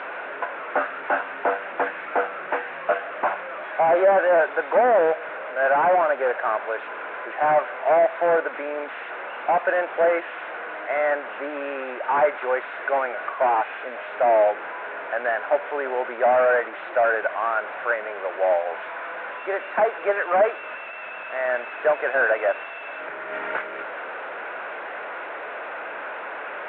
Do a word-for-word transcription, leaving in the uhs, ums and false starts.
Uh, yeah, the, the goal that I want to get accomplished is have all four of the beams up and in place and the I-joists going across installed, and then hopefully we'll be already started on framing the walls. Get it tight, get it right, and don't get hurt, I guess.